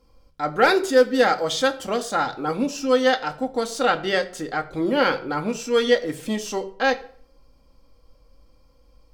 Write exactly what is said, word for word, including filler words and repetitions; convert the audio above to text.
Abranteɛ bi a ɔhyɛ trosa na husuo yɛ akokɔ sradeɛ te akonwa na husuo yɛ efi so e